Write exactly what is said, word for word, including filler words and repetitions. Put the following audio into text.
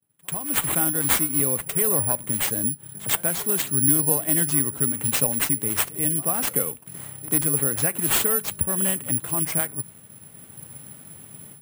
Tom is the founder and C E O of Taylor Hopkinson, a specialist renewable energy recruitment consultancy based in Glasgow. They deliver executive search, permanent and contract recruitment